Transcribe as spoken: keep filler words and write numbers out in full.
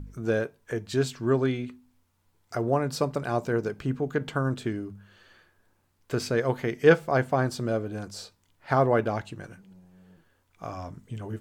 that it just really, I wanted something out there that people could turn to to say, okay, if I find some evidence, how do I document it? Um, you know, we've